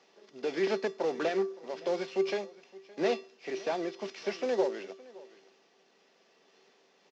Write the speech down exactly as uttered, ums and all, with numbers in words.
да виждате проблем в този случай? Не, Християн Мицковски също не го вижда.